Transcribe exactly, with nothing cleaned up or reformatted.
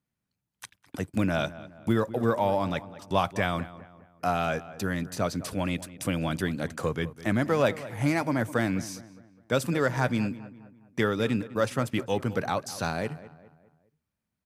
like when uh we were we were all on like lockdown uh during twenty twenty, twenty-one during like COVID. And I remember like hanging out with my friends. That's when they were having they were letting restaurants be open but outside.